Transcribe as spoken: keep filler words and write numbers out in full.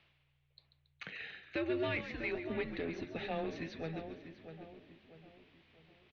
There were lights in the upper windows of the houses when the